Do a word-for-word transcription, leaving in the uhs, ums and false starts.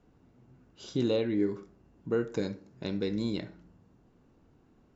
Hilario Berton and Bina